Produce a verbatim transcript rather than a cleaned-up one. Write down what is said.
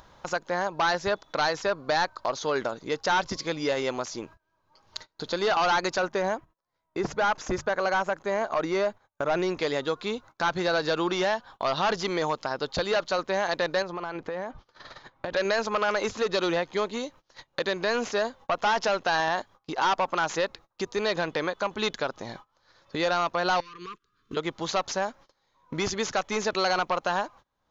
सकते हैं bicep, tricep, back और शोल्डर, ये चार चीज़ के लिए है ये मशीन। तो चलिए और आगे चलते हैं। इस पे आप सिक्स पैक लगा सकते हैं और ये रनिंग के लिए जो कि काफ़ी ज़्यादा ज़रूरी है और हर जिम में होता है। तो चलिए अब चलते हैं अटेंडेंस बनाते हैं। अटेंडेंस बनाना इसलिए ज़रूरी है क्योंकि अटेंडेंस से पता चलता है कि आप अपना सेट कितने घंटे में कंप्लीट करते हैं। तो ये रहा पहला वार्म अप जो कि पुशअप्स है। बीस बीस का तीन सेट लगाना पड़ता है।